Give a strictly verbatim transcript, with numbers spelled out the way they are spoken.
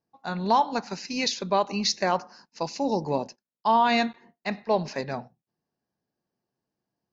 in lânlik ferfiersferbod ynsteld foar fûgelguod, aaien en plomfedon.